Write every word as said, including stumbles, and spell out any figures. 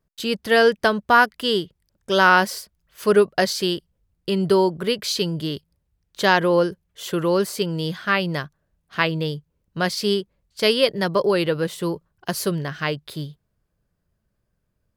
ꯆꯤꯇ꯭ꯔꯜ ꯇꯝꯄꯥꯛꯀꯤ ꯀ꯭ꯂꯥꯁ ꯐꯨꯔꯨꯞ ꯑꯁꯤ ꯏꯟꯗꯣ ꯒ꯭ꯔꯤꯛꯁꯤꯡꯒꯤ ꯆꯥꯔꯣꯜ ꯁꯨꯔꯣꯜꯁꯤꯡꯅꯤ ꯍꯥꯏꯅ ꯍꯥꯏꯅꯩ, ꯃꯁꯤ ꯆꯌꯦꯠꯅꯕ ꯑꯣꯏꯔꯕꯁꯨ ꯑꯁꯨꯝꯅ ꯍꯥꯏꯈꯤ꯫